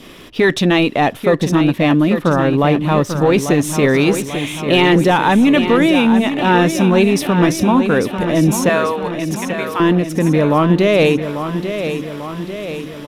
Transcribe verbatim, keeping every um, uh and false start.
here tonight at here Focus tonight on the Family for our Lighthouse for Voices our series. Voices series. And uh, I'm going to bring uh, uh, some ladies from my small group. And so it's going to be fun. It's going to be a long day.